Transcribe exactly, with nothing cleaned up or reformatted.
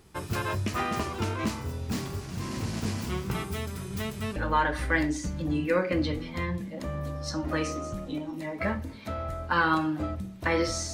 A lot of friends in New York and Japan, some places, you know, America. Um, I just